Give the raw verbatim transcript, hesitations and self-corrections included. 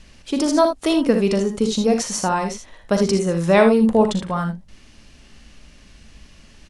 She does not think of it as a teaching exercise, but it is a very important one.